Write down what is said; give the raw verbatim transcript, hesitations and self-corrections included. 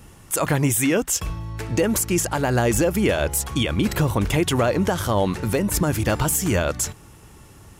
organisiert? Dembskis allerlei serviert. Ihr Mietkoch und Caterer im Dachraum, wenn's mal wieder passiert.